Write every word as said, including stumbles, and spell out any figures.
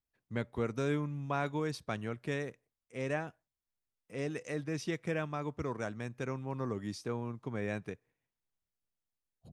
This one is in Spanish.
Me acuerdo de un mago español que era, él, él decía que era mago, pero realmente era un monologuista, un comediante.